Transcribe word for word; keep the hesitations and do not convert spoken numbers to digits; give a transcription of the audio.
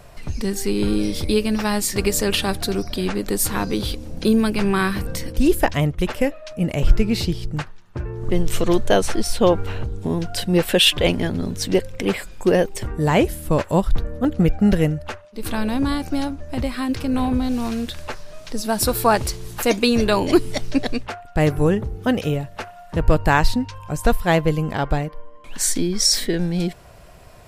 Dass ich irgendwas der Gesellschaft zurückgebe, das habe ich immer gemacht. Tiefe Einblicke in echte Geschichten. Ich bin froh, dass ich es habe und wir verstehen uns wirklich gut. Live vor Ort und mittendrin. Die Frau Neumann hat mir bei der Hand genommen und das war sofort Verbindung. Bei Wohl on Air. Reportagen aus der Freiwilligenarbeit. Sie ist für mich